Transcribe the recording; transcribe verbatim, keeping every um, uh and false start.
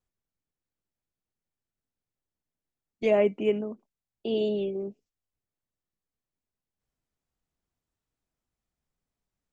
Ya entiendo. Y